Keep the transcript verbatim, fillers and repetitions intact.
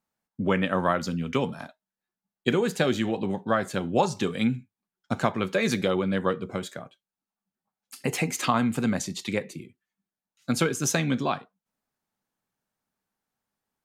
when it arrives on your doormat. It always tells you what the writer was doing a couple of days ago when they wrote the postcard. It takes time for the message to get to you. And so it's the same with light.